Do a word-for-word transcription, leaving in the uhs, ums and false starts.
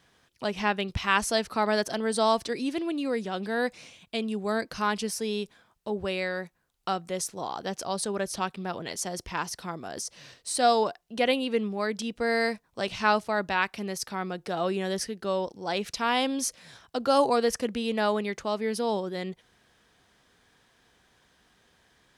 like having past life karma that's unresolved, or even when you were younger and you weren't consciously aware of this law. That's also what it's talking about when it says past karmas. So getting even more deeper, like how far back can this karma go? You know, this could go lifetimes ago, or this could be, you know, when you're twelve years old and